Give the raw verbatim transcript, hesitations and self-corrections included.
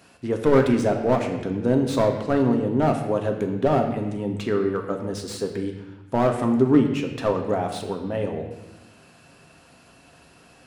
The authorities at Washington then saw plainly enough what had been done in the interior of Mississippi, far from the reach of telegraphs or mail.